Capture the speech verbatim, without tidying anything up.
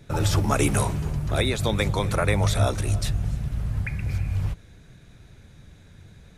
Del submarino. Ahí es donde encontraremos a Aldrich.